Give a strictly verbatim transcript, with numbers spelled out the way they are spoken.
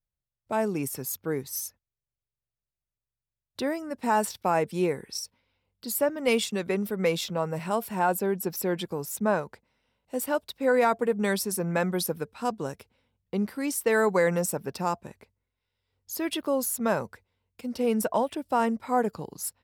by Lisa Spruce. During the past five years, dissemination of information on the health hazards of surgical smoke has helped perioperative nurses and members of the public increase their awareness of the topic. Surgical smoke contains ultrafine particles